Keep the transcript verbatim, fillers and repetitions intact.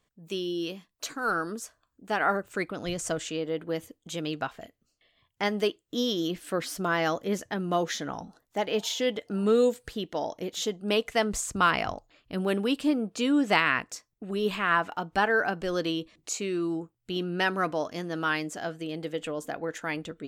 the terms that are frequently associated with Jimmy Buffett. And the E for smile is emotional, that it should move people. It should make them smile. And when we can do that, we have a better ability to be memorable in the minds of the individuals that we're trying to